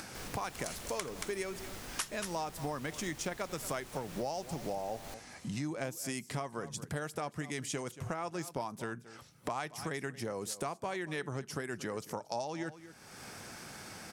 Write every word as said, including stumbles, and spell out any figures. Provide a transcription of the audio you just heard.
podcasts, photos, videos, and lots more. Make sure you check out the site for wall-to-wall U S C coverage. The Peristyle Pregame Show is proudly sponsored by Trader Joe's. Stop by your neighborhood Trader Joe's for all your